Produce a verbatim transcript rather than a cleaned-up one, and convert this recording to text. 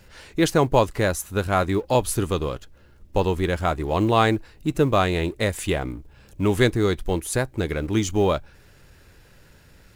Este é um podcast da Rádio Observador. Pode ouvir a rádio online e também em F M. noventa e oito ponto sete na Grande Lisboa